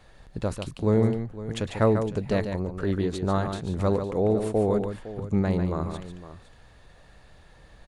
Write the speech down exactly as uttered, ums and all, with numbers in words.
The dusky gloom, which had held the deck on the previous night, enveloped all forward of the mainmast.